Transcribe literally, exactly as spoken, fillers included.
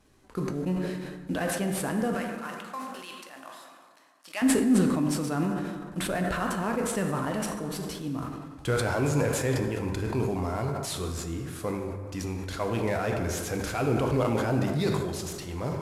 gebogen und als Jens Sander bei ihm ankommt, lebt er noch. Die ganze Insel kommt zusammen und für ein paar Tage ist der Wal das große Thema. Dörte Hansen erzählt in ihrem dritten Roman Zur See von diesem traurigen Ereignis, zentral und doch nur am Rande ihr großes Thema.